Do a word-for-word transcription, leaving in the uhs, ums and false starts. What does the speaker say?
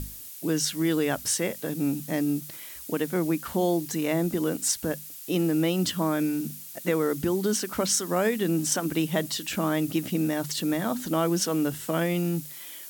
was really upset and, and whatever. We called the ambulance, but in the meantime, there were builders across the road and somebody had to try and give him mouth to mouth. And I was on the phone